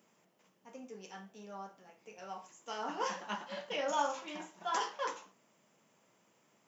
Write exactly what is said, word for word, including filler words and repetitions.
I think to be aunty lor to like take a lot of stuff take a lot of free stuff